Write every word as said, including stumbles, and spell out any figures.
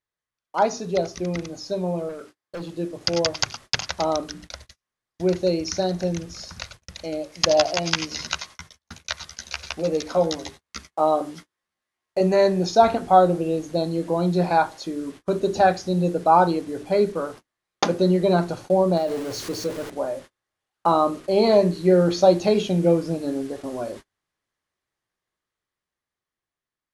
I suggest doing the similar as you did before, um, with a sentence that ends with a colon. Um, and then the second part of it is then you're going to have to put the text into the body of your paper, but then you're going to have to format it in a specific way. Um, and your citation goes in in a different way.